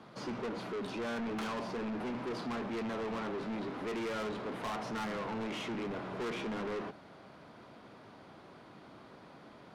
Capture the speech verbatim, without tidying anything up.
sequence for Jeremy Nelson. I think this might be another one of his music videos, but Fox and I are only shooting a portion of it.